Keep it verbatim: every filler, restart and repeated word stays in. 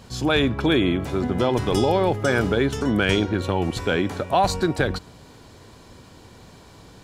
Slade Cleaves has developed a loyal fan base from Maine, his home state, to Austin, Texas.